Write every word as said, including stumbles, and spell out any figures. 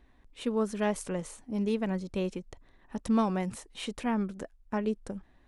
She was restless and even agitated. At moments she trembled a little.